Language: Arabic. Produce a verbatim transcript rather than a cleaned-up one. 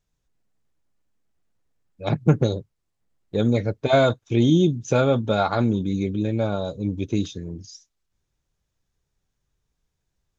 يا ابني خدتها فري بسبب عمي بيجيب لنا انفيتيشنز.